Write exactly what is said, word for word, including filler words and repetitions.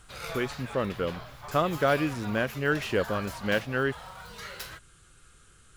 placed in front of him. Tom guided his imaginary ship on its imaginary